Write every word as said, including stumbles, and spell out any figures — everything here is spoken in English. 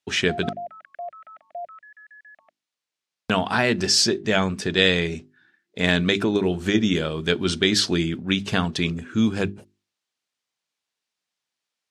ship. And, you know, I had to sit down today and make a little video that was basically recounting who had